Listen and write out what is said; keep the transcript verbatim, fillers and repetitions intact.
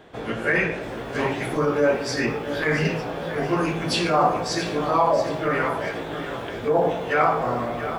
de fait, donc il faut le réaliser très vite. Il faut l'écouter là, c'est trop tard, on ne peut rien faire. Donc il y a un,